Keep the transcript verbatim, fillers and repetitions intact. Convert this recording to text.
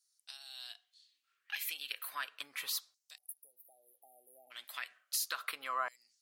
uh, I think you get quite introspective very early on and quite stuck in your own